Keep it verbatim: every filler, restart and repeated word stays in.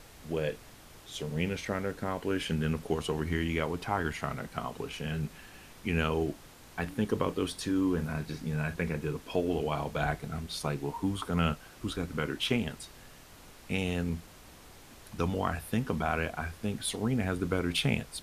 what Serena's trying to accomplish, and then of course over here you got what Tiger's trying to accomplish. And you know, I think about those two, and I just, you know, I think I did a poll a while back, and I'm just like, well, who's gonna, who's got the better chance? And the more I think about it, I think Serena has the better chance,